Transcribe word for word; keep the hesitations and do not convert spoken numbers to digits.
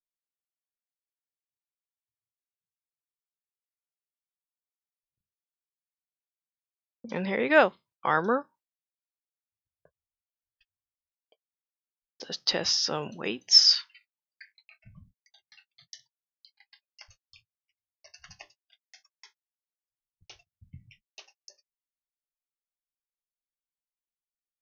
And here you go. Armor. Let's test some weights.